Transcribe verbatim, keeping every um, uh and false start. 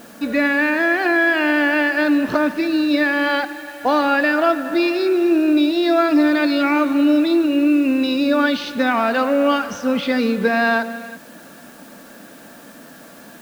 نداء خفيا قال رب إني وهن العظم مني واشتعل الرأس شيبا